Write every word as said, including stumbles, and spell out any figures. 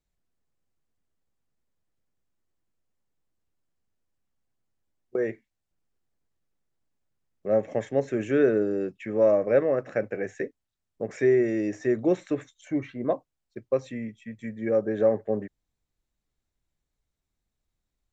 Oui. Ben, franchement, ce jeu, euh, tu vas vraiment être intéressé. Donc, c'est c'est Ghost of Tsushima. Je sais pas si tu, tu, tu as déjà entendu.